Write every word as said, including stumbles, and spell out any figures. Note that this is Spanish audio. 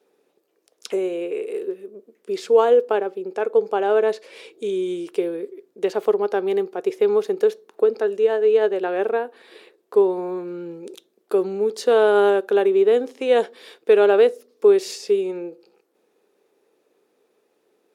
eh, visual para pintar con palabras y que de esa forma también empaticemos. Entonces cuenta el día a día de la guerra con, con mucha clarividencia, pero a la vez pues sin